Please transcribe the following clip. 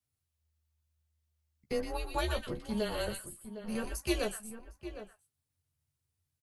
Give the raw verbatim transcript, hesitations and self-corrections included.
Es muy bueno porque las, digamos que las